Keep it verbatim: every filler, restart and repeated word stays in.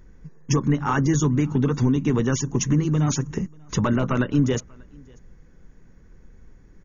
जो अपने आजिज और बेकुदरत होने की वजह से कुछ भी नहीं बना सकते। जब अल्लाह ताला इन जैसे